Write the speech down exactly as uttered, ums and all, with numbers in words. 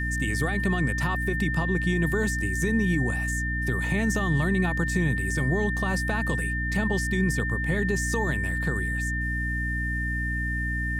is ranked among the top fifty public universities in the U S Through hands-on learning opportunities and world-class faculty, Temple students are prepared to soar in their careers.